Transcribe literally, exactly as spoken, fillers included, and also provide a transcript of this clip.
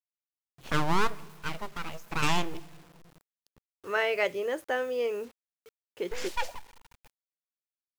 Favor, algo para distraerme. Mae, gallinas también. Qué chido.